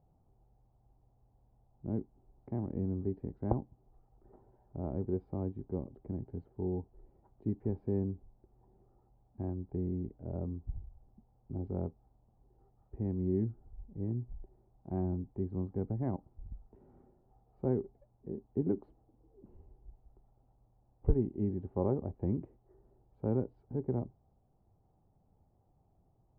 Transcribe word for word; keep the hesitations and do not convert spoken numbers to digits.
Nope, camera in and V T X out. Uh, over this side you've got connectors for G P S in, and the um, there's a P M U in, and these ones go back out. So it, it looks pretty easy to follow, I think. So let's hook it up